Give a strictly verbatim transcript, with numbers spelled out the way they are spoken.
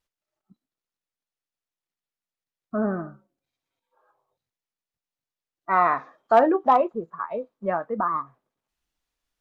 Ừm. À, tới lúc đấy thì phải nhờ tới bà.